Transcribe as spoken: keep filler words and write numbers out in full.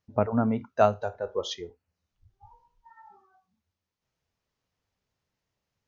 per un amic d'alta graduació.